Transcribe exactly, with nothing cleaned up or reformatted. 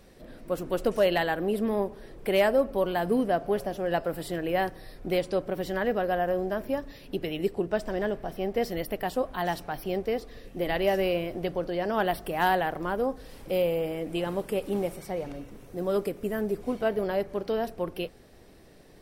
Por supuesto, por el alarmismo creado, por la duda puesta sobre la profesionalidad de estos profesionales, valga la redundancia, y pedir disculpas también a los pacientes, en este caso a las pacientes del área de, de Puertollano, a las que ha alarmado, eh, digamos que innecesariamente. De modo que pidan disculpas de una vez por todas, porque